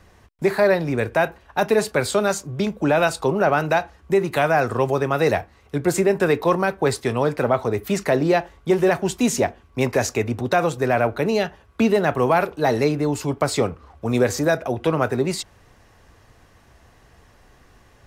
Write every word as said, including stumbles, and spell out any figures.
dejará en libertad a tres personas vinculadas con una banda dedicada al robo de madera. El presidente de Corma cuestionó el trabajo de Fiscalía y el de la Justicia, mientras que diputados de la Araucanía piden aprobar la ley de usurpación. Universidad Autónoma Televisión.